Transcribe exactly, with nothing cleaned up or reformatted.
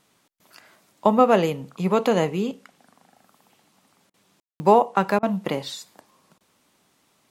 Home valent i bota de vi, bo acaben prest.